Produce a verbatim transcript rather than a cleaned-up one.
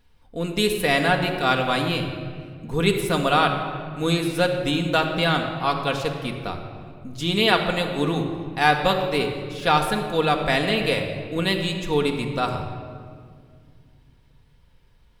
उं'दी सैना दी कारवाइयें घुरिद सम्राट मुइज़ अद-दीन दा ध्यान आकर्शत कीता, जि'नें अपने गुरु ऐबक दे शासन कोला पैह्‌लें गै उ'नें गी छोड़ी दित्ता हा।